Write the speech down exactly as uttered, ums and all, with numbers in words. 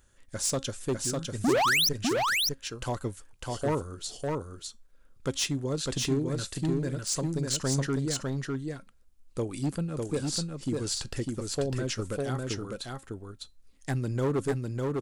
as such a figure, such a figure in picture, talk of talk horrors, of horrors. But she was but to she do was in a few minutes, minutes something minutes, stranger something yet. Stranger yet. Though even of Though this, even of he this, was to take the full measure, but afterwards, but afterwards, and the note of and the note of